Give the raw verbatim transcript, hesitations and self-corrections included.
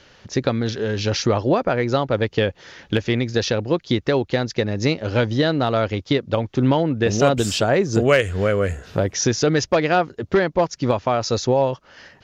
Tu sais, comme Joshua Roy, par exemple, avec euh, le Phoenix de Sherbrooke, qui était au camp du Canadien, reviennent dans leur équipe. Donc, tout le monde descend Oups. d'une chaise. Oui, oui, oui. Fait que c'est ça, mais c'est pas grave. Peu importe ce qu'il va faire ce soir,